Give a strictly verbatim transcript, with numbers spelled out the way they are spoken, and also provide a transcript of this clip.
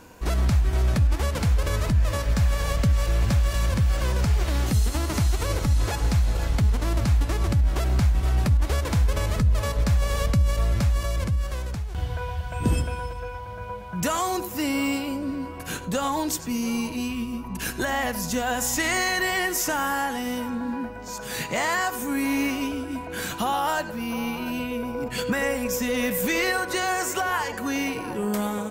Don't think, don't speak, let's just sit in silence. Every heartbeat makes it feel just like we run.